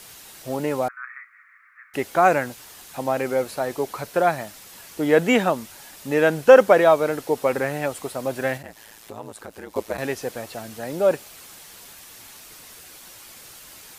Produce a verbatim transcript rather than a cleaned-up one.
होने वाला है के कारण हमारे व्यवसाय को खतरा है। तो यदि हम निरंतर पर्यावरण को पढ़ रहे हैं, उसको समझ रहे हैं, तो हम उस खतरे को पहले से पहचान जाएंगे और